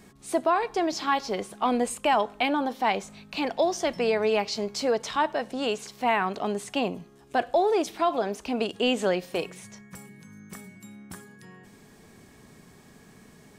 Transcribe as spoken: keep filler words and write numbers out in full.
Seborrheic dermatitis on the scalp and on the face can also be a reaction to a type of yeast found on the skin. But all these problems can be easily fixed.